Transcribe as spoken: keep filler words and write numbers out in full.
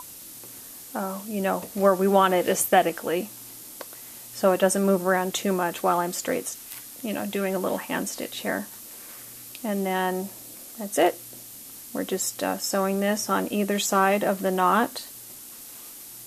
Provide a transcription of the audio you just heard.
uh, you know, where we want it aesthetically, so it doesn't move around too much while I'm straight, you know, doing a little hand stitch here. And then that's it. We're just uh, sewing this on either side of the knot.